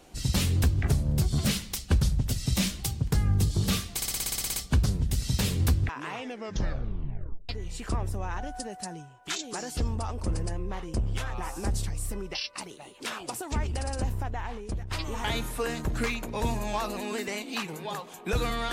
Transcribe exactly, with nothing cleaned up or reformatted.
I ain't never she calm, so I added to the tally. Madison, but I'm calling her Maddie. Like Madge try send me the addy. What's a right, then I left at the alley. Nine foot creep, oh, I'm walking with that heater. Look around.